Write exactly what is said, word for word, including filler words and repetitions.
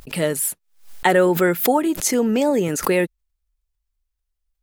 because at over forty-two million square